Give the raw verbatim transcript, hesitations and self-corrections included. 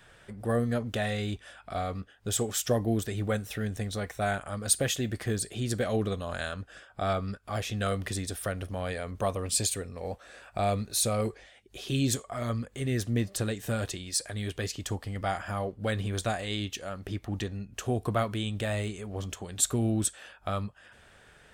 growing up gay, um, the sort of struggles that he went through and things like that, um, especially because he's a bit older than I am. Um, I actually know him because he's a friend of my um, brother and sister-in-law. Um, so he's um, in his mid to late thirties, and he was basically talking about how when he was that age, um, people didn't talk about being gay. It wasn't taught in schools. Um,